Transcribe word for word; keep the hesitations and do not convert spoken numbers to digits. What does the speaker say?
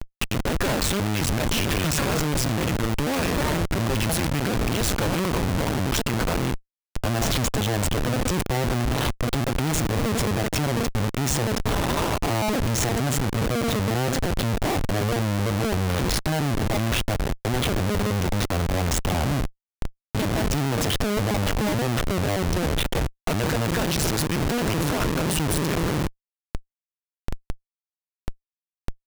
особенно значительно сказывается мероприятие, приходится избегать несколько врагов мужским ранее. Она чисто женский коллектив, поэтому не собирается адаптировать, выписывать, и, соответственно, приходится брать какие-то довольно любовные истории, потому что лучше выглядит довольно странно. И противится, что бабушка на бабушку играет девочка. Однако на качество спектакля факт отсутствует.